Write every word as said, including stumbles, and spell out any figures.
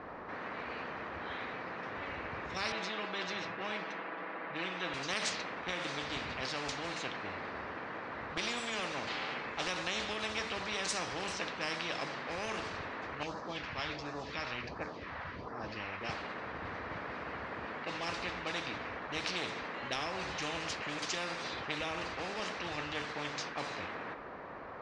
Five zero basis point during the next fade meeting, ऐसा वो बोल सकते हैं। बिलीव मी और नॉट, अगर नहीं बोलेंगे तो भी ऐसा हो सकता है कि अब और नौ पॉइंट फाइव जीरो का रेट कट आ जाएगा तो मार्केट बढ़ेगी। देखिए डाउ जोन्स फ्यूचर फिलहाल over two hundred points up है।